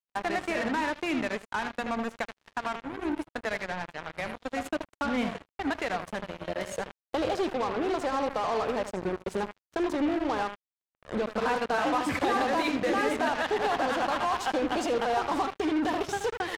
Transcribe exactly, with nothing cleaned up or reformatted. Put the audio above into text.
Mutta mä tiedän, että mä en ole Tinderissä, aina että mä myöskään varmaan, mistä mä tiedänkin vähän siellä hakea, mutta siis niin. En mä tiedä, onko se Tinderissä. Eli esikuvamme, millaisia halutaan olla yhdeksänkymmentäisenä? Semmoisia mummoja, jotka näytetään paskaita Tinderissä. Näyttää puolitoista kaksikymmentäisiltä ja ovat Tinderissä.